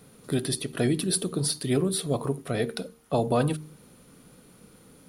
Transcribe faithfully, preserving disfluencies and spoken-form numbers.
Открытость и правительство концентрируются вокруг проекта Албании в